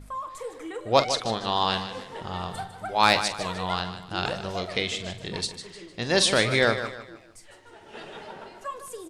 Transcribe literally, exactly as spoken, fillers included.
what's going on, um, why it's going on uh, in the location that it is. And this right here